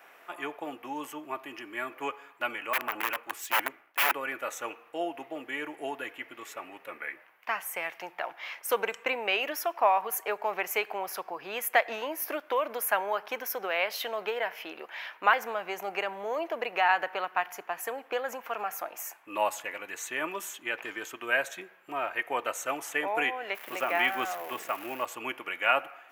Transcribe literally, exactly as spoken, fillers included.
Eu conduzo um atendimento da melhor maneira possível, tendo a orientação ou do bombeiro ou da equipe do SAMU também. Tá certo, então. Sobre primeiros socorros, eu conversei com o socorrista e instrutor do SAMU aqui do Sudoeste, Nogueira Filho. Mais uma vez, Nogueira, muito obrigada pela participação e pelas informações. Nós que agradecemos e a T V Sudoeste, uma recordação sempre dos amigos do SAMU. Nosso muito obrigado.